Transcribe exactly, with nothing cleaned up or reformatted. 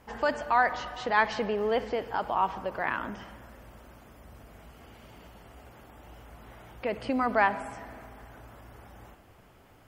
The foot's arch should actually be lifted up off of the ground. Good, two more breaths.